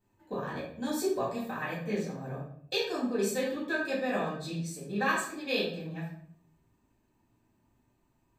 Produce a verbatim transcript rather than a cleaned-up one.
Quale non si può che fare tesoro. E con questo è tutto anche per oggi. Se vi va scrivetemi a